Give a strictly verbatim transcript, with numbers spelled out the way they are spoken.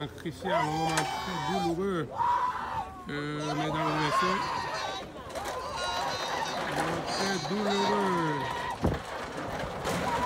Christian, un moment très douloureux, euh, mesdames et messieurs. Très douloureux.